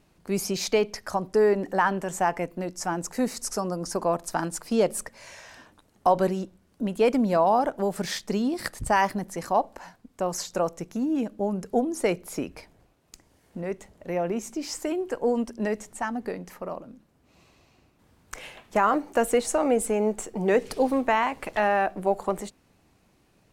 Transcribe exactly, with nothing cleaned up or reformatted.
Gewisse Städte, Kantone, Länder sagen nicht zwanzig fünfzig, sondern sogar zwanzig vierzig. Aber mit jedem Jahr, das verstreicht, zeichnet sich ab, dass Strategie und Umsetzung nicht realistisch sind und nicht zusammengehen vor allem. Ja, das ist so. Wir sind nicht auf dem Weg, äh, wo konsistent